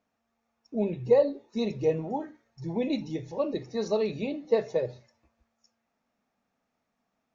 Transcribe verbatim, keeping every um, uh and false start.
Ungal tirga n wul d win i d-yeffɣen deg tiẓrigin tafat.